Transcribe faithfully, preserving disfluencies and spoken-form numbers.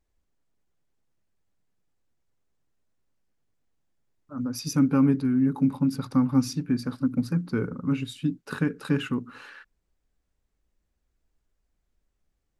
Ah bah, si ça me permet de mieux comprendre certains principes et certains concepts, euh, moi je suis très très chaud.